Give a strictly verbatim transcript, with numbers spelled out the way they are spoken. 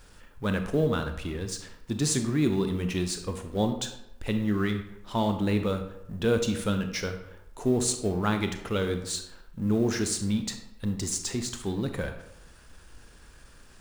When a poor man appears, the disagreeable images of want, penury, hard labour, dirty furniture, coarse or ragged clothes, nauseous meat, and distasteful liquor